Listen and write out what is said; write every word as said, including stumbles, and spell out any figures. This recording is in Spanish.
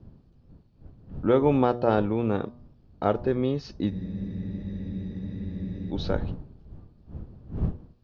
Luego mata a Luna, Artemis y Usagi.